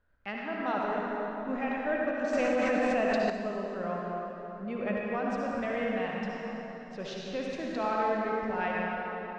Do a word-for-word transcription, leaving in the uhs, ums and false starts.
And her mother, who had heard what the sailor had said to his little girl, knew at once what Mary meant, so she kissed her daughter and replied,